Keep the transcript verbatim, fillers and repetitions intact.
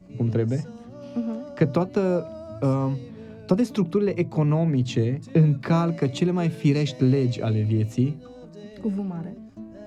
cum trebuie, uh-huh. că toată, uh, toate structurile economice încalcă cele mai firești legi ale vieții. Cuvânt mare.